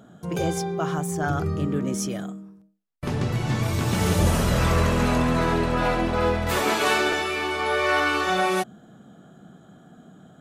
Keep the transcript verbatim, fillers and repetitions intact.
S B S Bahasa Indonesia.